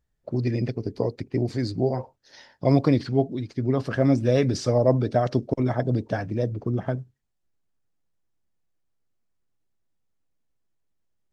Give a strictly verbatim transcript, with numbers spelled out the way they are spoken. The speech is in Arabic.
الكود اللي انت كنت بتقعد تكتبه في اسبوع، او ممكن يكتبوه يكتبوا لك في خمس دقائق بالثغرات بتاعته بكل حاجه بالتعديلات بكل حاجه.